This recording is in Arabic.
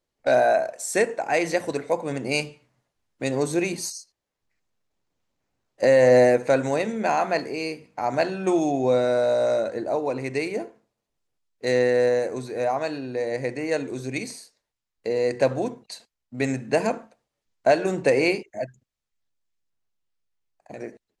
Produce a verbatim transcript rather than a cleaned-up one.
فست عايز ياخد الحكم من ايه؟ من اوزوريس. آه فالمهم عمل ايه؟ عمل له آه الاول هديه. آه أوز- آه، عمل هديه لاوزوريس. آه تابوت من الذهب. قال له انت ايه هت-